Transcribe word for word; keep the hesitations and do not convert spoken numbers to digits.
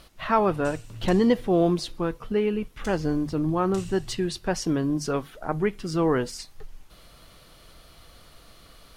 However, caniniforms were clearly present on one of the two specimens of "Abrictosaurus".